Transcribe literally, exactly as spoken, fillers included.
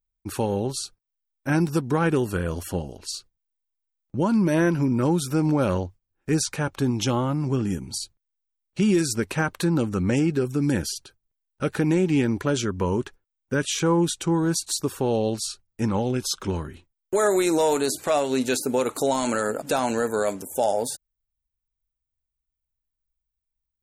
falls, and the bridal veil falls. One man who knows them well is Captain John Williams. He is the captain of the Maid of the Mist, a Canadian pleasure boat that shows tourists the falls in all its glory. Where we load is probably just about a kilometer downriver of the falls.